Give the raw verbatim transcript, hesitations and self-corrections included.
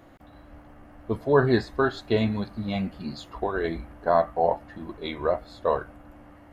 Before his first game with the Yankees, Torre got off to a rough start.